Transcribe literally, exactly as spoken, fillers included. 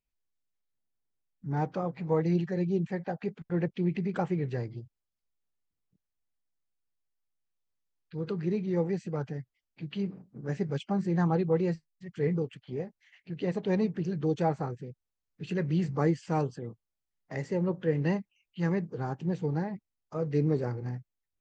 ना तो आपकी बॉडी हील करेगी, इनफैक्ट आपकी प्रोडक्टिविटी भी काफी गिर जाएगी। तो वो तो गिरेगी, ऑब्वियस सी बात है। क्योंकि वैसे बचपन से ही ना हमारी बॉडी ऐसे ट्रेंड हो चुकी है। क्योंकि ऐसा तो है नहीं पिछले दो चार साल से, पिछले बीस बाईस साल से हो ऐसे हम लोग ट्रेंड है कि हमें रात में सोना है और दिन में जागना है।